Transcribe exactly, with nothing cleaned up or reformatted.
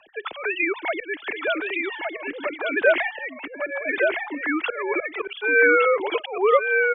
كمبيوتر ولكن الكمبيوتر متطورة